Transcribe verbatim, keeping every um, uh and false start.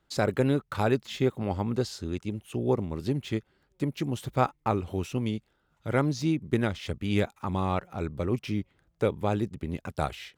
سرگنہٕ خالد شیخ محمدَس سۭتۍ یِم ژور مُلزِم چھِ تِم چھِ مصطفیٰ الحوصَوی، رمزی بن شبیہ عمار البلوچی تہٕ والد بن عطاش۔